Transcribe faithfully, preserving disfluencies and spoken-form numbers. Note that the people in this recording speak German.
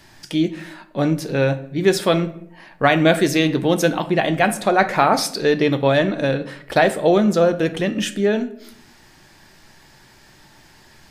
Und äh, wie wir es von Ryan Murphy-Serien gewohnt sind, auch wieder ein ganz toller Cast, äh, den Rollen. Äh, Clive Owen soll Bill Clinton spielen.